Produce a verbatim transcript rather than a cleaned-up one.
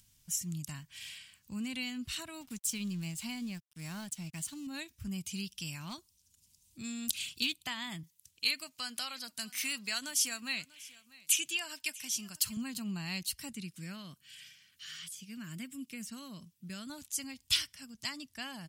좋습니다. 오늘은 팔오구칠님의 사연이었고요. 저희가 선물 보내드릴게요. 음, 일단 일곱 번 떨어졌던 그 면허 시험을 드디어 합격하신 거 정말 정말 축하드리고요. 아, 지금 아내분께서 면허증을 탁 하고 따니까